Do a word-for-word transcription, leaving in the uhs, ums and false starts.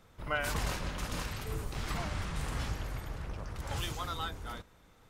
Man. Only one alive, guys.